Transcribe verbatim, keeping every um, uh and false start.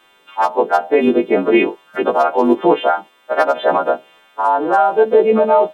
από τα τέλη Δεκεμβρίου και το παρακολουθούσα. Τα καταψέματα. Αλλά δεν περίμενα ότι